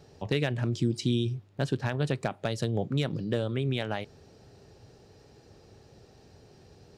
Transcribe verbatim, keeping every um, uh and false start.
ด้วยการทำ คิว ที และสุดท้ายมันก็จะกลับไปสงบเงียบเหมือนเดิมไม่มีอะไร